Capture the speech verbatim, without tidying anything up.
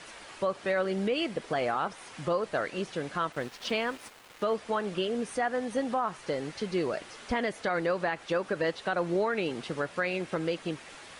Both barely made the playoffs. Both are Eastern Conference champs. Both won Game sevens in Boston to do it. Tennis star Novak Djokovic got a warning to refrain from making